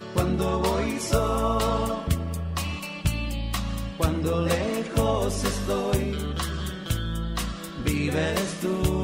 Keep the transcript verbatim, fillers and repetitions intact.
Cuando voy solo, cuando lejos estoy, vives tú.